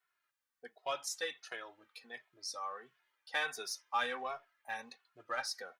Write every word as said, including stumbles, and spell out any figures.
The Quad State Trail would connect Missouri, Kansas, Iowa, and Nebraska.